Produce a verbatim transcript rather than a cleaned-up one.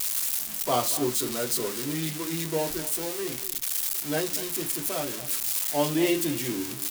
by Swoops and that sort. And he, he bought it for me. nineteen fifty-five, on the eighth of June.